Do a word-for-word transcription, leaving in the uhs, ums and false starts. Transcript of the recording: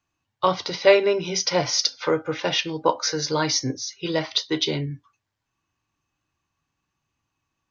After failing his test for a professional boxer's license, he left the gym.